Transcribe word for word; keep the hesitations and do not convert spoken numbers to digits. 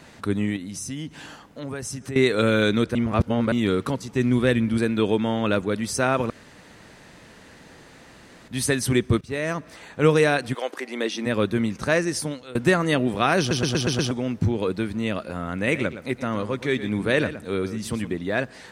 Connu ici. On va citer euh, notamment euh, quantité de nouvelles, une douzaine de romans, La Voix du Sabre, Du sel sous les paupières, lauréat du Grand Prix de l'Imaginaire deux mille treize, et son dernier ouvrage, Seconde pour devenir un aigle, est un recueil de nouvelles euh, aux éditions du Bélial,